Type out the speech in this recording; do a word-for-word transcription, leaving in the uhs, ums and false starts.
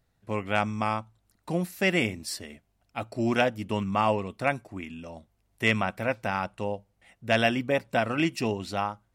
Programma Conferenze a cura di Don Mauro Tranquillo. Tema trattato dalla libertà religiosa